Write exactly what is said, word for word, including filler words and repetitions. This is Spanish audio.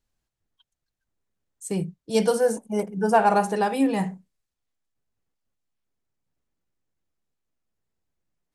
Sí. Y entonces, eh, entonces agarraste la Biblia.